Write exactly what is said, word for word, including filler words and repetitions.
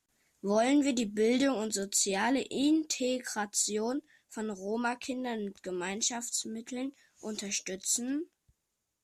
Wollen wir die Bildung und soziale Integration von Roma-Kindern mit Gemeinschaftsmitteln unterstützen?